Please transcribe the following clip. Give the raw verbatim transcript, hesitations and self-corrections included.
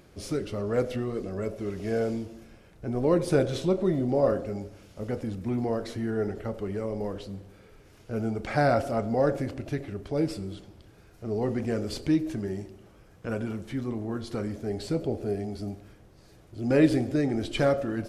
six, so I read through it and I read through it again. And the Lord said, just look where you marked. And I've got these blue marks here and a couple of yellow marks. And, and in the past, I've marked these particular places. And the Lord began to speak to me. And I did a few little word study things, simple things. And it's an amazing thing in this chapter. It's,